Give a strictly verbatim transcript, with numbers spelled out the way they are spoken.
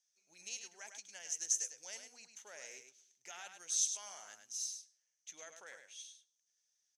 we need to recognize this, that when we pray, God responds to our prayers.